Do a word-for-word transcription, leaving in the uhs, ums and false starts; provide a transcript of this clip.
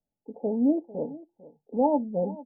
became neutral rather than